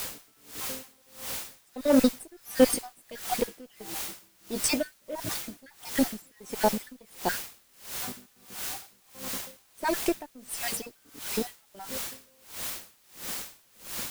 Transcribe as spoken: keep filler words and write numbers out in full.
そのみっつの数字を使ってできる一番大きなさん桁の数字は何ですか？さん桁の数字というのは